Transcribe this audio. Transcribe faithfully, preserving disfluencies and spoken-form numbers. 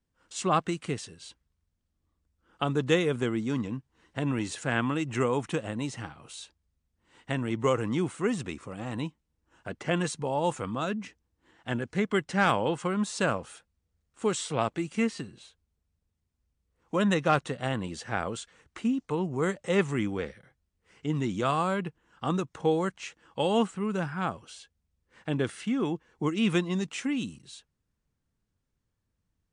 Sloppy kisses. On the day of the reunion, Henry's family drove to Annie's house. Henry brought a new frisbee for Annie, a tennis ball for Mudge, and a paper towel for himself, for sloppy kisses. When they got to Annie's house, people were everywhere, in the yard, on the porch, all through the house, and a few were even in the trees.